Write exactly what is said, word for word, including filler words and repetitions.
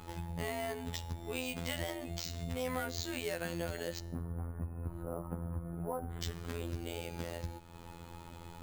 And we didn't name our zoo yet, I noticed. So, what should we name it?